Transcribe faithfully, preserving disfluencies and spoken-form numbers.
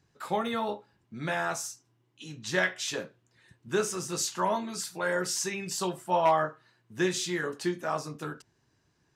corneal mass ejection. This is the strongest flare seen so far this year of two thousand thirteen.